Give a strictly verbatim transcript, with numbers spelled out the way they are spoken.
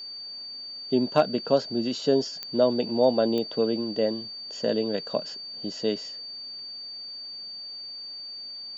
in part because musicians now make more money touring than selling records he says